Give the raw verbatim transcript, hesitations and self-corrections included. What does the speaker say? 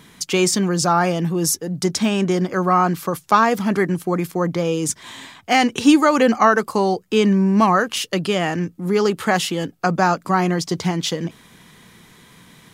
Jason Rezaian, who was detained in Iran for five hundred forty-four days. And he wrote an article in March, again, really prescient, about Griner's detention.